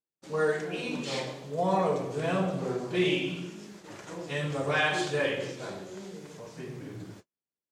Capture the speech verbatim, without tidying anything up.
where each one of them will be in the last days.